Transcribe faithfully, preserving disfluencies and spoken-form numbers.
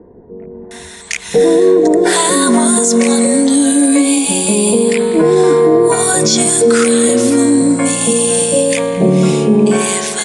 I was wondering, would you cry for me if